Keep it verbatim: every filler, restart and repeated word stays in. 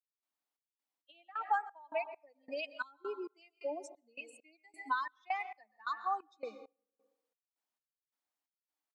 એના પર કોમેન્ટ કરીને આવી રીતે પોસ્ટને સ્ટેટસમાં શેર કરતા હોય છે.